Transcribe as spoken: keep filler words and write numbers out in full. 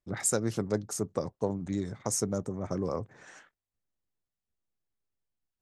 حسابي في البنك ست ارقام دي، حاسس انها تبقى حلوه قوي.